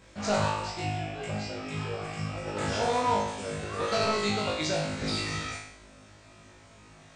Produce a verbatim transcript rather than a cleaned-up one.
Sa Oo. Punta lang dito mag-isa.